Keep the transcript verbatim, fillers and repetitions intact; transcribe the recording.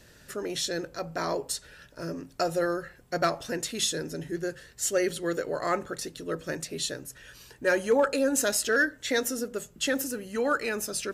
information about um, other, about plantations and who the slaves were that were on particular plantations. Now, your ancestor, chances of the chances of your ancestor